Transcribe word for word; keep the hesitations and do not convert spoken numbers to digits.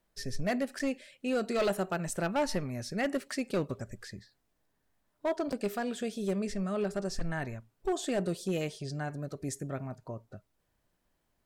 σε συνέντευξη ή ότι όλα θα πάνε στραβά σε μια συνέντευξη και ούτω καθεξής. Όταν το κεφάλι σου έχει γεμίσει με όλα αυτά τα σενάρια, πόση αντοχή έχεις να αντιμετωπίσεις την πραγματικότητα?